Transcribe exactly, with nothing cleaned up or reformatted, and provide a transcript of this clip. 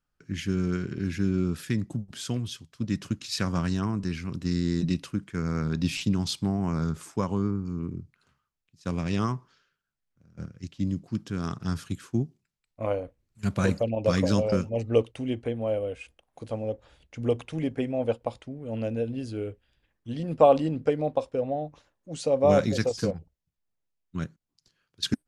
Je, je fais une coupe sombre sur tous des trucs qui servent à rien, des, gens- des, des trucs, euh, des financements euh, foireux euh, qui servent à rien euh, et qui nous coûtent un, un fric fou. Ouais, Là, Par, ex- totalement par d'accord. Ouais, ouais. exemple, Moi, je bloque tous les paiements. Ouais, ouais, je suis totalement d'accord. Tu bloques tous les paiements vers partout et on analyse euh, ligne par ligne, paiement par paiement, où ça va, à voilà, quoi ça sert. exactement. Ouais. Parce que